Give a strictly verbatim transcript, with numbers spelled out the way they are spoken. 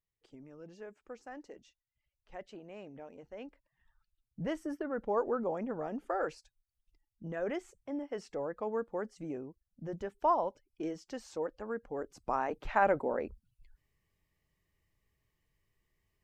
Cumulative percentage. Catchy name, don't you think? This is the report we're going to run first. Notice in the historical reports view, the default is to sort the reports by category.